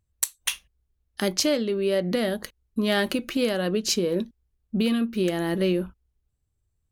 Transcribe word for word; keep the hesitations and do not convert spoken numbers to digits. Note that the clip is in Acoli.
Acel i wi adek nyaka ki pyera abicel bino pyera aryo.